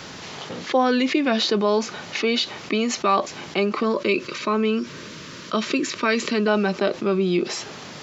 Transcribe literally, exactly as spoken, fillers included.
For leafy vegetables, fish, bean sprouts, and quail egg farming, a fixed price tender method will be used.